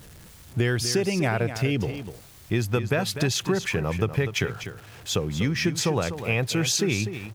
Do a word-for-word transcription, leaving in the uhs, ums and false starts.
They're sitting at a table is the best description of the picture, so you should select answer C